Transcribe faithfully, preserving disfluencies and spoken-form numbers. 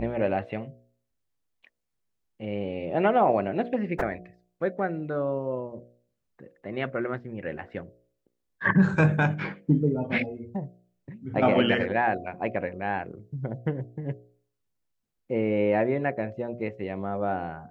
de mi relación. Eh, no, no, bueno, no específicamente. Fue cuando te- tenía problemas en mi relación. Siempre va por ahí. Hay Va que, muy hay que lejos. arreglarla, hay que arreglarlo. Eh, había una canción que se llamaba